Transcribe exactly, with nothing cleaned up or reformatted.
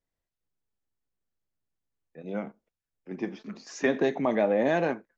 Entendeu? Eu entrei no senta aí com uma galera.